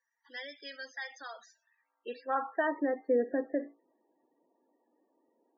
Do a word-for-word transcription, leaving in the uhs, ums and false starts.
many different cytopes, each one personal to the